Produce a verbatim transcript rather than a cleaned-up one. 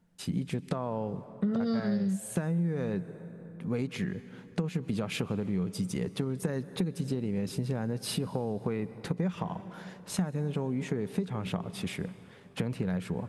期一直到大概三月为止，都是比较适合的旅游季节。就是在这个季节里面，新西兰的气候会特别好，夏天的时候雨水非常少，其实整体来说。